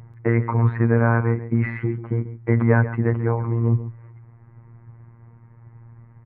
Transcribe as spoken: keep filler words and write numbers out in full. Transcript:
e considerare i siti e gli atti degli uomini.